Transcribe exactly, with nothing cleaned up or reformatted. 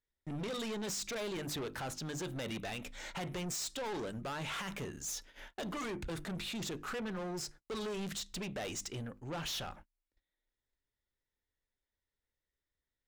A million Australians who were customers of Medibank had been stolen by hackers, a group of computer criminals believed to be based in Russia.